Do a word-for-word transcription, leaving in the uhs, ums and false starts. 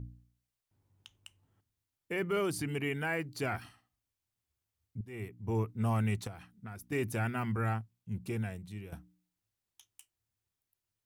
Ebe osimiri Niger dị bụ n'Ọnịcha na steeti Anambra nke Nigeria.